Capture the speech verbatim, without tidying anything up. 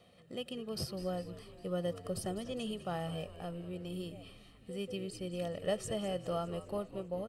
लेकिन वो सुबह इबादत को समझ नहीं पाया है, अभी भी नहीं। जी टीवी सीरियल रब से है दुआ में कोर्ट में बहुत